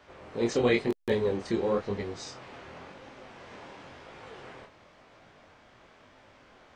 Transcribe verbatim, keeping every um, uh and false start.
Link's Awakening and two Oracle games.